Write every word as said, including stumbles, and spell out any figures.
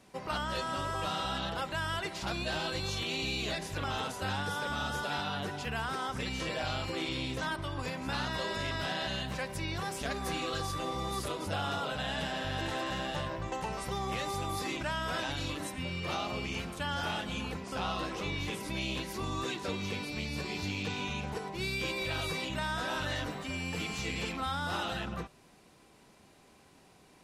A v dáličí, jak strmá strán, večerám blíz, na touhy mé, však cíle snů jsou vzdálené. Jen snů si bráním svým bláhovým přáním, stále toužím smít svůj, toužím smít svůj řík. Jít krásným ránem, tím živým lánem,